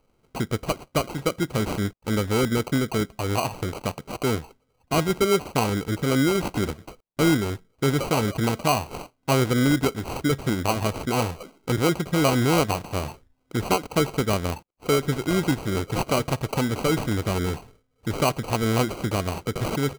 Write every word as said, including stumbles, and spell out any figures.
To touch touches up your toasters and avoid letting the group overusher stuff at school. I was in this phone until a new student. Only, there's a sign to my class. I was immediately smitten by her smile, and wanted to learn more about her. We sat close together, so it was easy for me to start up a conversation with Amy. We started having lunch together because she was